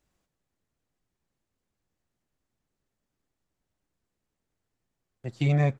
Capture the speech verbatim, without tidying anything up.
Peki yine